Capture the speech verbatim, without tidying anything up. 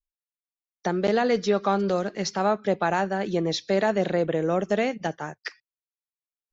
També la Legió Còndor estava preparada i en espera de rebre l'ordre d'atac.